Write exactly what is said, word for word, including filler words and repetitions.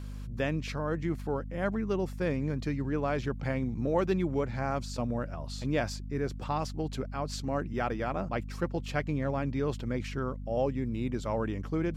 then charge you for every little thing until you realize you're paying more than you would have somewhere else. And yes, it is possible to outsmart yada yada, like triple checking airline deals to make sure all you need is already included.